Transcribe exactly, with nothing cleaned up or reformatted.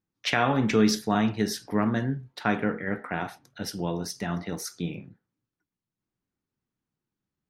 Chow enjoys flying his Grumman Tiger aircraft as well as downhill skiing.